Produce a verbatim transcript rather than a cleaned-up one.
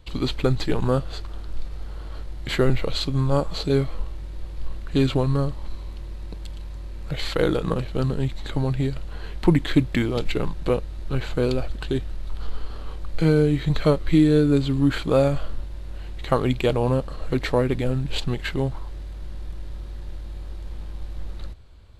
but there's plenty on this. If you're interested in that, so here's one now. I fail at knifing, and you can come on here. You probably could do that jump, but I fail epically. Uh, you can come up here, there's a roof there. You can't really get on it. I'll try it again just to make sure.